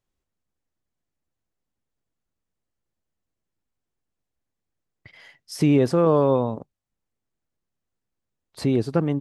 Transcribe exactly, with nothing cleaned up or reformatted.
Sí, eso, sí, eso también